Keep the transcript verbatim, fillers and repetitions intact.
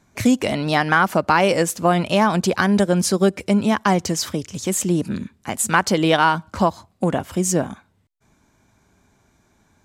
Krieg in Myanmar vorbei ist, wollen er und die anderen zurück in ihr altes friedliches Leben. Als Mathelehrer, Koch oder Friseur.